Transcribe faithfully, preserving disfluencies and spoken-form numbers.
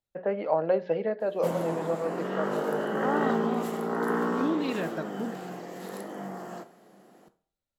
रहता है कि ऑनलाइन सही रहता है जो अपन अमेज़न और फ्लिपकार्ट वगैरह से लेते हाँ, हैं? हाँ। क्यों नहीं रहता खुद